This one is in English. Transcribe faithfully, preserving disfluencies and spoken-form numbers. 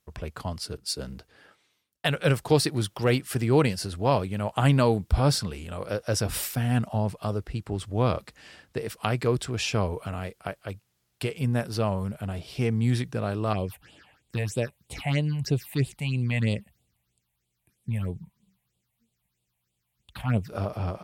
or play concerts. And, and, and of course, it was great for the audience as well. You know, I know personally, you know, as a fan of other people's work, that if I go to a show and I, I, I get in that zone and I hear music that I love, there's that ten to fifteen minute, you know, kind of uh, uh,